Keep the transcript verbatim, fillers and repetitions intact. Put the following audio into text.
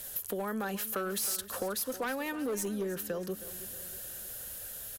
for my first course with Y WAM was a year filled with